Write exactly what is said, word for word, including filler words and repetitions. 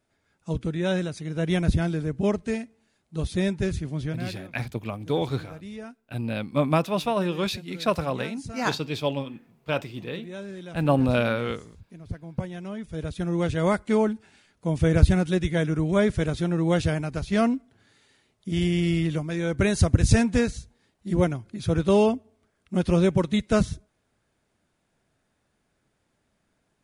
autoridades de la Secretaría Nacional del Deporte, docentes y funcionarios. Die zijn echt ook lang doorgegaan. En, uh, maar, maar het was wel heel rustig. Ik zat er alleen, ja. Dus dat is wel een prettig idee. En dan... Uh, que nos acompañan hoy, Federación Uruguaya de Básquetbol, Confederación Atlética del Uruguay, Federación Uruguaya de Natación y los medios de prensa presentes y bueno, y sobre todo nuestros deportistas